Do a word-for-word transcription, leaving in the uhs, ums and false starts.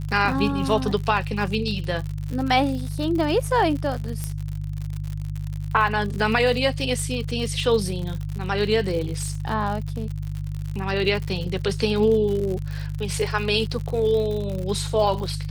Na ah. em volta do parque, na avenida. No Magic Kingdom, isso ou em todos? Ah, na, na maioria tem esse, tem esse showzinho. Na maioria deles. Ah, ok. Na maioria tem. Depois tem o, o encerramento com os fogos,